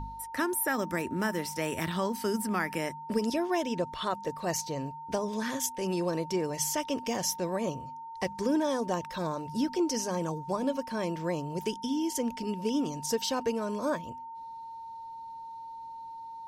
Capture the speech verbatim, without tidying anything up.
Come celebrate Mother's Day at Whole Foods Market. When you're ready to pop the question, the last thing you want to do is second-guess the ring. At Blue Nile dot com, you can design a one-of-a-kind ring with the ease and convenience of shopping online.